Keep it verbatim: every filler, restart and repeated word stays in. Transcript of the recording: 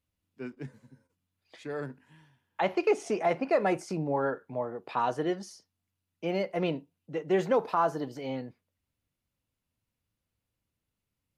The, sure. I think I see. I think I might see more more positives in it. I mean, th- there's no positives in